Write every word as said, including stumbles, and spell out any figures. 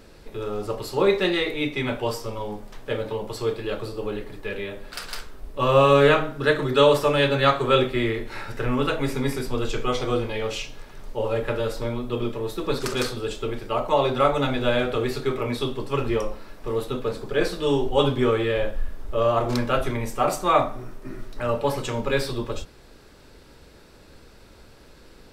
za posvojitelje i time postanu eventualno posvojitelji ako zadovolje kriterije. Uh, ja rekao bih da je ovo stvarno jedan jako veliki trenutak, mislim, mislili smo da će prošle godine još, ove, kada smo dobili prvostupanjsku presudu, da će to biti tako, ali drago nam je da je to Visoki upravni sud potvrdio prvostupanjsku presudu, odbio je uh, argumentaciju ministarstva, uh, poslat ćemo presudu pa će